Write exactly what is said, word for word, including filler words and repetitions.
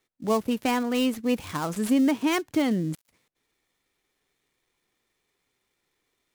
wealthy families with houses in the Hamptons.